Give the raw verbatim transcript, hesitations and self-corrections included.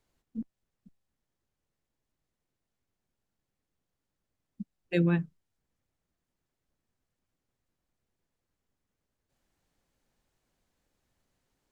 Et ouais.